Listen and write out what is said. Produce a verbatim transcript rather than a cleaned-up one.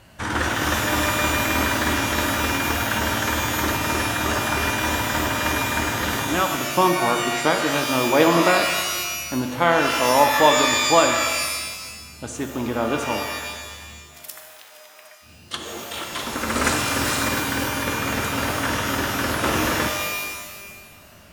Now for the fun part, the tractor has no weight on the back and the tires are all clogged up with clay. Let's see if we can get out of this hole.